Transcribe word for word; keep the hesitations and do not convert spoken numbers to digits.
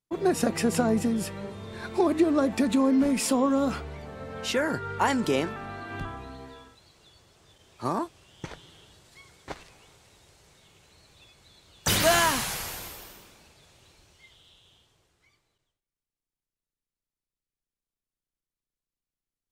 Fitness exercises. Would you like to join me, Sora? Sure, I'm game. Huh? Ah!